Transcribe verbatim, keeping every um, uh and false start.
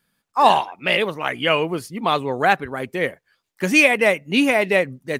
Oh man, it was like, yo, it was, you might as well rap it right there. Cause he had that, he had that, that